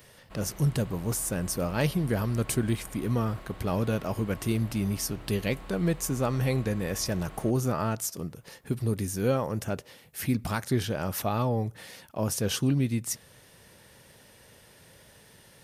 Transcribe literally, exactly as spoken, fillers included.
das Unterbewusstsein zu erreichen. Wir haben natürlich wie immer geplaudert, auch über Themen, die nicht so direkt damit zusammenhängen, denn er ist ja Narkosearzt und Hypnotiseur und hat viel praktische Erfahrung aus der Schulmedizin.